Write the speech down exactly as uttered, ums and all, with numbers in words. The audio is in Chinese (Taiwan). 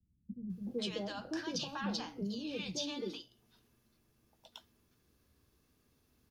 觉得科技发展一日千里。